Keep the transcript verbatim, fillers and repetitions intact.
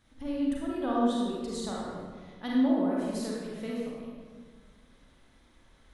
Pay you twenty dollars a week to start with, and more if you serve me faithfully.